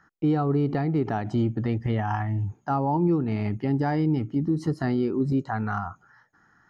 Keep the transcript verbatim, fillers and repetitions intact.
Tiauri Dine Data G Patin Kayai, Tawang Yune, Pianjai, Pitu Sasai, Uzi Tana,